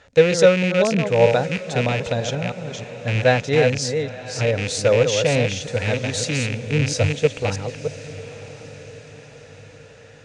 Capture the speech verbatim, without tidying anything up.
There is only one drawback to my pleasure, and that is, I am so ashamed to have you seen in such a plight.